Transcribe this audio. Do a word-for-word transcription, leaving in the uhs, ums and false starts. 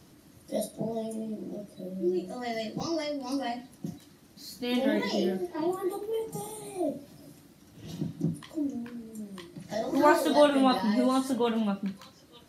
Just one. Okay. Wait, oh, wait, wait. One way, one way. Stand right here. I want to whip it. Who wants the golden weapon? Who wants the golden weapon?